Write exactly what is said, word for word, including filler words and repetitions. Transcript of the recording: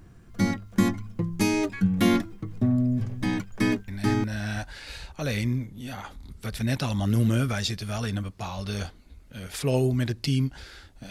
En uh, alleen, ja, wat we net allemaal noemen, wij zitten wel in een bepaalde uh, flow met het team. Uh,